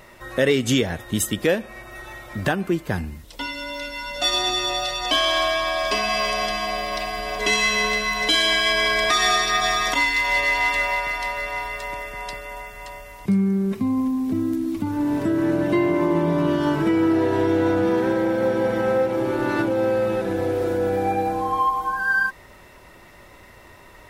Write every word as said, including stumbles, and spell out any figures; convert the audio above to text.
Regia artistică Dan Puican.